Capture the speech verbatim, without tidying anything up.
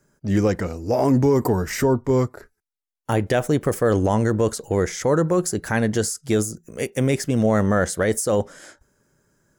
Do you like a long book or a short book? I definitely prefer longer books over shorter books. It kind of just gives, it makes me more immersed, right? So